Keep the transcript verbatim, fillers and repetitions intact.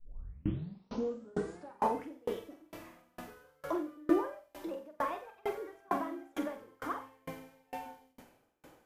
Die wirst du auch legen. Und nun lege beide Enden des Verbandes über den Kopf